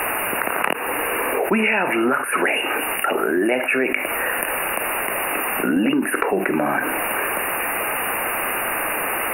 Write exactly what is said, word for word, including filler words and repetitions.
We have Luxray, electric Lynx Pokemon.